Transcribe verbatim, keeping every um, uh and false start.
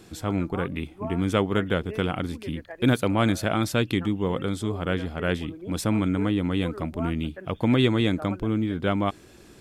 samun kuɗaɗe domin zaburar da tattalin arziki. Ina tsammanin sai an sake duba waɗansu haraji-haraji musamman na maye-mayen kamfanoni. Akwai maye-mayen kamfanoni da dama